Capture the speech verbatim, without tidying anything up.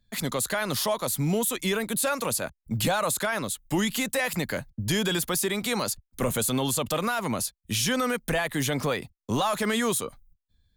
Technikos kainų šokas mūsų įrankių centruose. Geros kainos, puikiai technika, didelis pasirinkimas, profesionalus aptarnavimas, žinomi prekių ženklai. Laukiame jūsų.